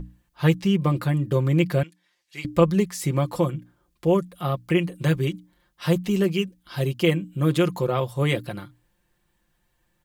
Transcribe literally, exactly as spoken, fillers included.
ᱦᱟᱭᱛᱤ ᱵᱟᱝᱠᱷᱟᱱ Dominican republic ᱥᱤᱢᱟᱹ ᱠᱷᱚᱱ ᱯᱳᱨᱴᱼᱚᱼᱯᱨᱤᱱᱥ ᱫᱷᱟᱹᱵᱤᱡ ᱦᱟᱭᱛᱤ ᱞᱟᱹᱜᱤᱫ ᱦᱟᱨᱤᱠᱮᱱ ᱱᱚᱡᱚᱨ ᱠᱚᱨᱟᱣ ᱦᱳᱭ ᱟᱠᱟᱱᱟ ᱾